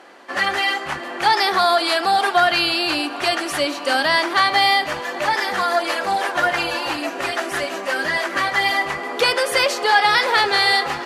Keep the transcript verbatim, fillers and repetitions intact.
دانه های مروارید که دوستش دارن همه، دانه های مروارید که دوستش دارن همه، که دوستش دارن همه.